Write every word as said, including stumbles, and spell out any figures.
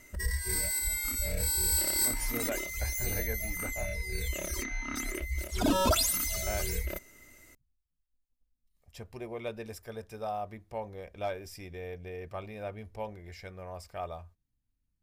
Non so, dai, l'hai capita. Eh. C'è pure quella delle scalette da ping pong, la, sì, le, le palline da ping pong che scendono la scala.